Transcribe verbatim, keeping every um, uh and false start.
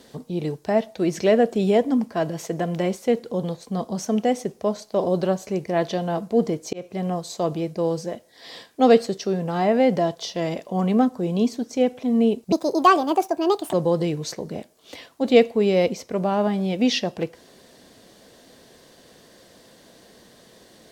ili u Pertu izgledati jednom kada sedamdeset odnosno osamdeset posto odraslih građana bude cijepljeno s obje doze. No već se čuju najave da će onima koji nisu cijepljeni biti i dalje nedostupne neke slobode i usluge. U tijeku je isprobavanje više aplikacija